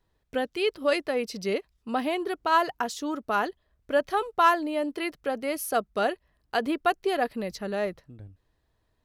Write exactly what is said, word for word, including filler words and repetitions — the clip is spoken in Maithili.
प्रतीत होइत अछि जे महेन्द्रपाल आ शूरपाल प्रथम पाल नियन्त्रित प्रदेशसब पर अधिपत्य रखने छलथि।